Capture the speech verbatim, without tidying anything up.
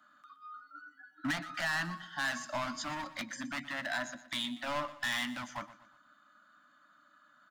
McCann has also exhibited as a painter and a photographer.